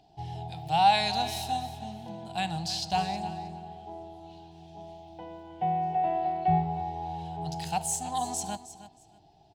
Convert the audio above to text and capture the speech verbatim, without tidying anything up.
Wir beide finden einen Stein und kratzen unsere